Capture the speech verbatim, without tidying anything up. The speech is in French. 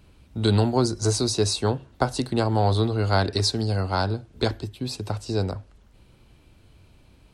De nombreuses associations, particulièrement en zone rurale et semi-rurale, perpétuent cet artisanat.